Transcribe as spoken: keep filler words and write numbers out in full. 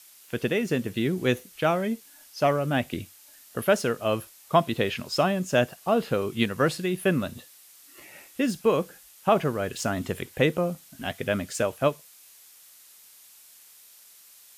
for today's interview with Jari Saramäki, Professor of Computational Science at Aalto University, Finland. His book, How to Write a Scientific Paper, an Academic Self-Help